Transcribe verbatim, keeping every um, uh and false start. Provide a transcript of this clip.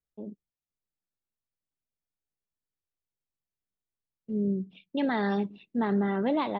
Ừ. Ừ. Nhưng mà mà mà với lại là